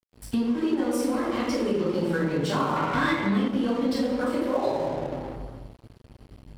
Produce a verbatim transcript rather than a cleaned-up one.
including those who aren't actively looking for a new job but might be open to the perfect role.